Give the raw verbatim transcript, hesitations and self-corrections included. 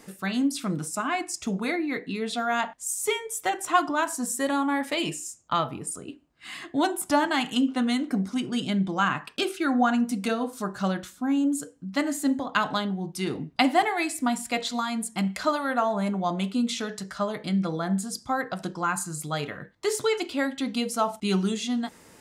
frames from the sides to where your ears are at, since that's how glasses sit on our face, obviously. Once done, I ink them in completely in black. If you're wanting to go for colored frames, then a simple outline will do. I then erase my sketch lines and color it all in while making sure to color in the lenses part of the glasses lighter. This way the character gives off the illusion